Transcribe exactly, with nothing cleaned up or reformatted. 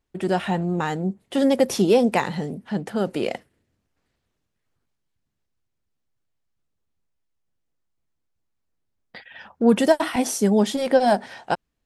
我觉得还蛮，就是那个体验感很很特别。我觉得还行，我是一个